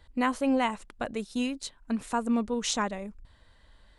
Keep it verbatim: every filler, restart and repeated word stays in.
nothing left but the huge, unfathomable shadow.